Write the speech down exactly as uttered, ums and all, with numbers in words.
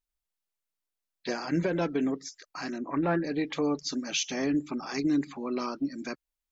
Der Anwender benutzt einen Online-Editor zum Erstellen von eigenen Vorlagen im Web.